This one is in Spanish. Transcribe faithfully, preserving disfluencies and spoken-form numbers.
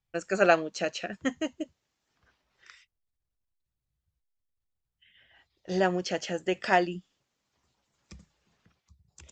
No es caso a la muchacha. La muchacha es de Cali.